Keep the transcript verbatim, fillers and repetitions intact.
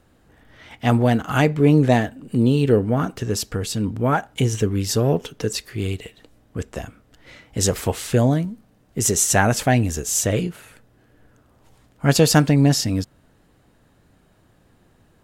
And when I bring that need or want to this person, what is the result that's created with them? Is it fulfilling? Is it satisfying? Is it safe? Or is there something missing?